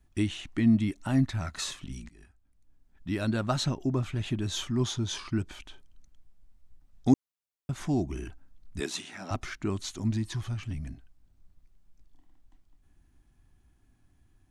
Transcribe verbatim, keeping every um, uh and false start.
Ich bin die Eintagsfliege, die an der Wasseroberfläche des Flusses schlüpft, und der Vogel, der sich herabstürzt, um sie zu verschlingen.